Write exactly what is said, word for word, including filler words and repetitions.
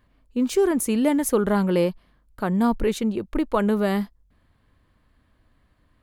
Insurance இல்லன்னு சொல்றாங்களே, கண் ஆபரேஷன் எப்படி பண்ணுவேன்?